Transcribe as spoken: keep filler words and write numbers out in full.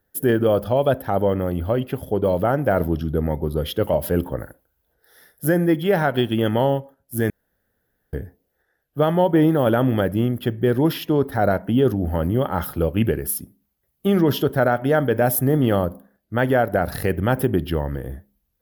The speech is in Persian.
استعدادها و توانایی‌هایی که خداوند در وجود ما گذاشته غافل کنند. زندگی حقیقی ما زندگی و ما به این عالم اومدیم که به رشد و ترقی روحانی و اخلاقی برسیم. این رشد و ترقی هم به دست نمیاد مگر در خدمت به جامعه.